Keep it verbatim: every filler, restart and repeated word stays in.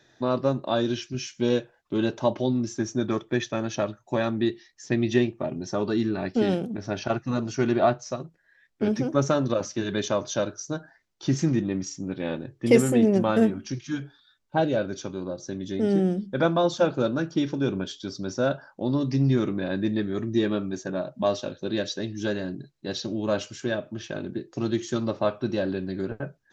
Bunlardan ayrışmış ve böyle top on listesinde dört beş tane şarkı koyan bir Sammy Cenk var. Mesela o da illaki Hmm. mesela şarkılarını şöyle bir açsan Hı böyle hı. tıklasan rastgele beş altı şarkısına kesin dinlemişsindir yani. Dinlememe Kesin ihtimali dinledim. yok. Çünkü her yerde çalıyorlar Sammy Cenk'i. Hmm. Ve ben bazı şarkılarından keyif alıyorum açıkçası mesela. Onu dinliyorum yani dinlemiyorum diyemem mesela. Bazı şarkıları gerçekten güzel yani. Gerçekten uğraşmış ve yapmış yani. Bir prodüksiyon da farklı diğerlerine göre.